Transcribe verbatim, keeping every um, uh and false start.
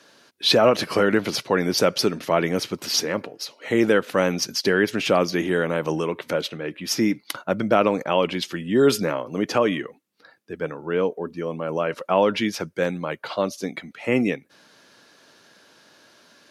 Shout out to Claritin for supporting this episode and providing us with the samples. Hey there, friends. It's Darius from Shazda here, and I have a little confession to make. You see, I've been battling allergies for years now, and let me tell you, they've been a real ordeal in my life. Allergies have been my constant companion.